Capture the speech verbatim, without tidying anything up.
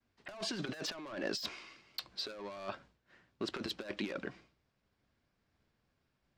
houses, but that's how mine is. So, uh, let's put this back together.